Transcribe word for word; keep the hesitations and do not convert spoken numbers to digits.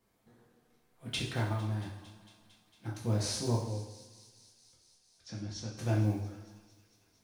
Očekáváme na tvoje slovo. Chceme se tvému